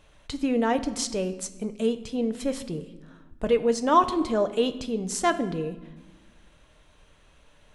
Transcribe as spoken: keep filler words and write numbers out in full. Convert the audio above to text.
to the United States in eighteen fifty, but it was not until eighteen seventy